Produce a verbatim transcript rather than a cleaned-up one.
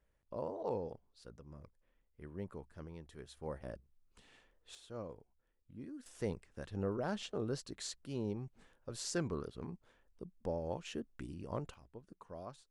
"Oh," said the monk, a wrinkle coming into his forehead. "So you think that in a rationalistic scheme of symbolism, the ball should be on top of the cross